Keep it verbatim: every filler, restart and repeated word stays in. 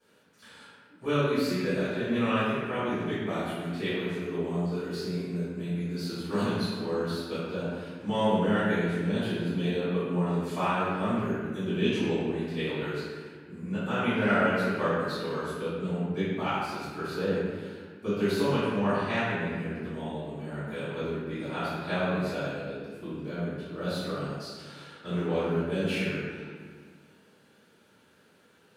Well, you see that, and, you know, I think probably the big box retailers are the ones that are seeing that maybe this has run its course, but, uh, Mall of America, as you mentioned, is made up of more than five hundred individual retailers. N I mean, there are department stores, but no big boxes per se. But there's so much more happening here at the Mall of America, whether it be the hospitality side of it, the food and beverage, the restaurants, underwater adventure.